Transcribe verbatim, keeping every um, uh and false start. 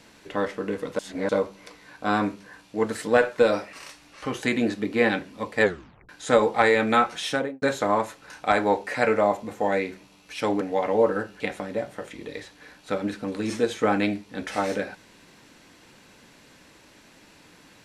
guitars for different things. So um, we'll just let the proceedings begin. Okay, so I am not shutting this off. I will cut it off before I show in what order. Can't find out for a few days. So I'm just going to leave this running and try to